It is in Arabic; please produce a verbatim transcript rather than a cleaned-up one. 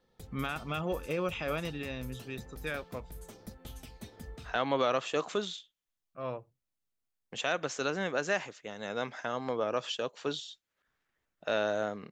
ما ما هو ايه هو الحيوان اللي مش بيستطيع القفز؟ حيوان ما بيعرفش يقفز؟ اه. مش عارف، بس لازم يبقى زاحف يعني، ادام حيوان ما بيعرفش يقفز.